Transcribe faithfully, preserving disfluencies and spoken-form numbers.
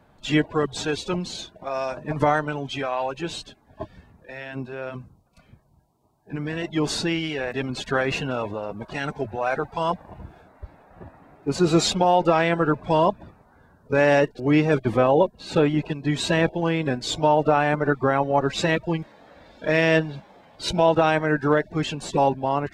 Geoprobe Systems, uh, environmental geologist, and um, in a minute you'll see a demonstration of a mechanical bladder pump. This is a small diameter pump that we have developed so you can do sampling and small diameter groundwater sampling and small diameter direct push installed monitoring.